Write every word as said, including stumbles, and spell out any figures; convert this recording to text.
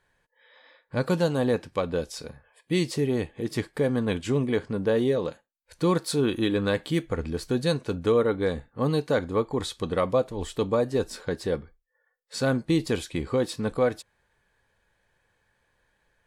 А куда на лето податься? В Питере, этих каменных джунглях надоело. В Турцию или на Кипр для студента дорого, он и так два курса подрабатывал, чтобы одеться хотя бы. Сам питерский, хоть на квартиру.